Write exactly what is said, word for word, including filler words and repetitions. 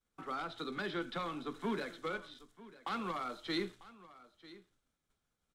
contrast to the measured tones of food experts, UNRWA's chief